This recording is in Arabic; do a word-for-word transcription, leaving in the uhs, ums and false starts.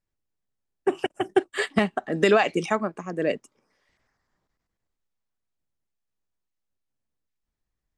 دلوقتي الحكم بتاعها دلوقتي.